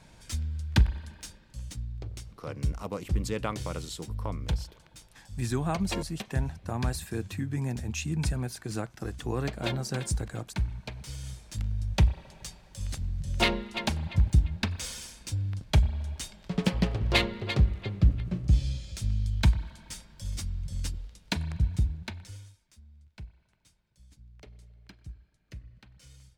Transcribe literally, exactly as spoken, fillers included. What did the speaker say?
können. Aber ich bin sehr dankbar, dass es so gekommen ist. Wieso haben Sie sich denn damals für Tübingen entschieden? Sie haben jetzt gesagt, Rhetorik einerseits, da gab es...